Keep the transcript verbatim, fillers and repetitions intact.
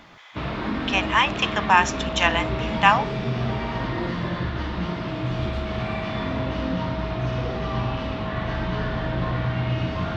Can I take a bus to Jalan Pintau?